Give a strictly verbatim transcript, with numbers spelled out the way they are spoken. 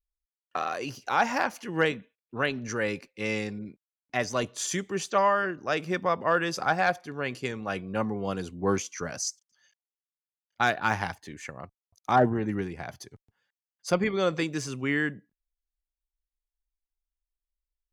I I have to rank rank Drake in as like superstar like hip hop artist. I have to rank him like number one as worst dressed. I I have to, Sharon. I really really have to. Some people are gonna think this is weird.